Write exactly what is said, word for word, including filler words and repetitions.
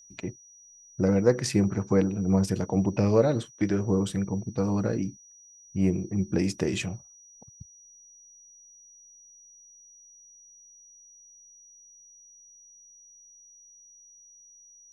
que la verdad que siempre fue el más de la computadora, los videojuegos en computadora y, y en, en PlayStation.